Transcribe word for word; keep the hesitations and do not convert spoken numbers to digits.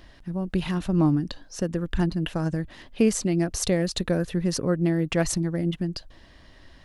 "I won't be half a moment," said the repentant father, hastening upstairs to go through his ordinary dressing arrangement.